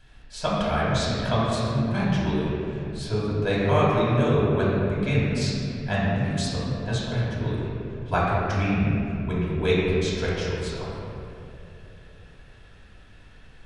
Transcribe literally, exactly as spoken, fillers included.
Sometimes it comes gradually, so that they hardly know when it begins, and leaves them as gradually, like a dream when you wake and stretch yourself.